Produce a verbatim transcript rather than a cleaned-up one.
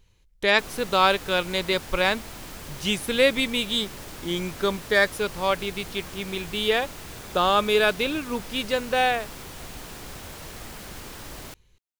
Tax दायर करने दे परैंत्त जिसलै बी मिगी इन्कम टैक्स अथॉरिटी दी चिट्ठी मिलदी ऐ तां मेरा दिल रुकी जंदा ऐ।